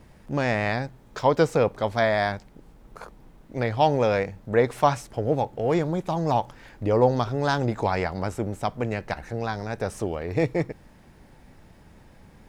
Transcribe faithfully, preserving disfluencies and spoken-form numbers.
แหมเขาจะเสิร์ฟกาแฟในห้องเลยเบรคฟาสต์ผมก็บอกโอ้ยังไม่ต้องหรอกเดี๋ยวลงมาข้างล่างดีกว่าอยากมาซึมซับบรรยากาศข้างล่างน่าจะสวย